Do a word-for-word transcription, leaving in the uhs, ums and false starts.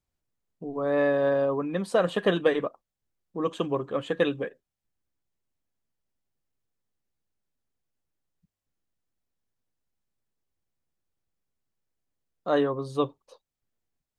و... والنمسا انا مش فاكر الباقي بقى. ولوكسمبورج انا مش فاكر الباقي. ايوه بالظبط.